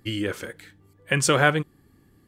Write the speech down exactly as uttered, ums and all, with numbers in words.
beefic. And so having